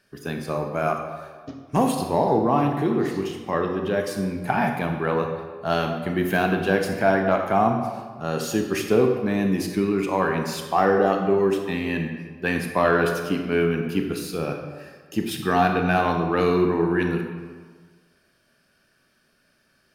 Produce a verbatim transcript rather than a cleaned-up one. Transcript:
Everything's all about. Most of all, Ryan Coolers, which is part of the Jackson Kayak umbrella, um, can be found at jackson kayak dot com. Uh, super stoked, man. These coolers are inspired outdoors, and they inspire us to keep moving, keep us uh, keep us grinding out on the road or in the